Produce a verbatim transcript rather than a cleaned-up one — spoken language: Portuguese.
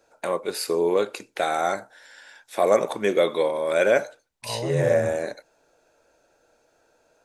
É uma pessoa que tá falando comigo agora, que Olha, é